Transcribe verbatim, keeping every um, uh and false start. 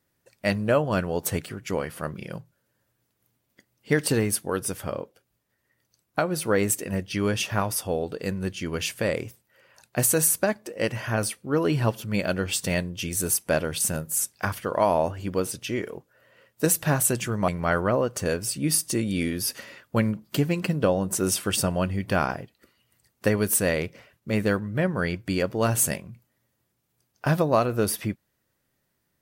and no one will take your joy from you. Hear today's words of hope. I was raised in a Jewish household in the Jewish faith. I suspect it has really helped me understand Jesus better since, after all, he was a Jew. This passage reminds me my relatives used to use when giving condolences for someone who died. They would say, "May their memory be a blessing." I have a lot of those people